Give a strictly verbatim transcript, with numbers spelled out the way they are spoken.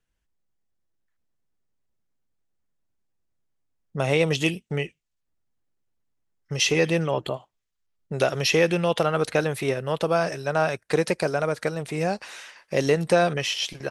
ما هي مش دي م- مش هي دي النقطة. ده مش هي دي النقطة اللي أنا بتكلم فيها. النقطة بقى اللي أنا الكريتيكال اللي أنا بتكلم فيها، اللي أنت مش